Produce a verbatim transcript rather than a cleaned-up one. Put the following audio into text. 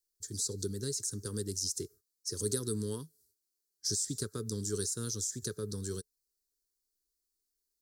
une sorte de médaille, c'est que ça me permet d'exister. C'est regarde-moi, je suis capable d'endurer ça, je suis capable d'endurer